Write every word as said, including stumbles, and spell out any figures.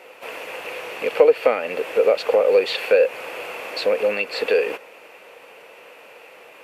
You'll probably find that that's quite a loose fit, so what you'll need to do